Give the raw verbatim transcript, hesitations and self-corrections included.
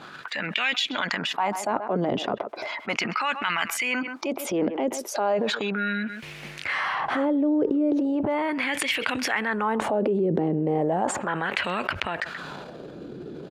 im deutschen und im Schweizer Onlineshop. Mit dem Code Mama zehn, die zehn als Zahl geschrieben. Hallo ihr Lieben, herzlich willkommen zu einer neuen Folge hier bei Mellas Mama Talk Podcast.